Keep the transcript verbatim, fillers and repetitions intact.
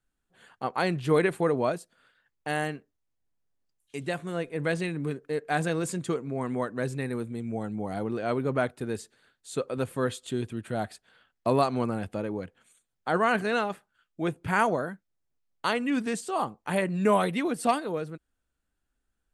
Um, I enjoyed it for what it was, and it definitely like it resonated with it, as I listened to it more and more. It resonated with me more and more. I would I would go back to this so the first two three tracks a lot more than I thought it would. Ironically enough, with Power, I knew this song. I had no idea what song it was when